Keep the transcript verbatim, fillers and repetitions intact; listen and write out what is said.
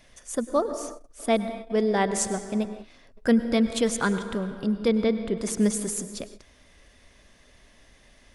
Suppose, said Will Ladislaw in a contemptuous undertone intended to dismiss the subject.